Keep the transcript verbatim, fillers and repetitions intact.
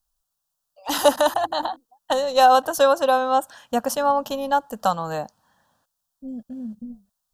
いや、私も調べます。屋久島も気になってたので。うんうんうん。